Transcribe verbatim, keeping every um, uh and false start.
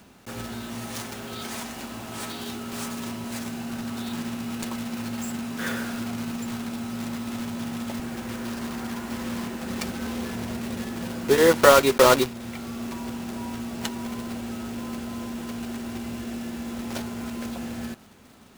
Here, Froggy, Froggy.